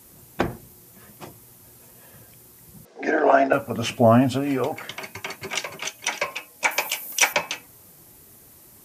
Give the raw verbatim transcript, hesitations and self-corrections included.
Get her lined up with the splines of the yoke.